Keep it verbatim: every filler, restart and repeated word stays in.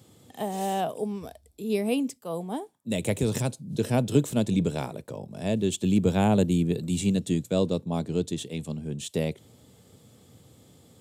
uh, om hierheen te komen? Nee, kijk, er gaat, er gaat druk vanuit de liberalen komen. Hè? Dus de liberalen die, die zien natuurlijk wel dat Mark Rutte is een van hun sterk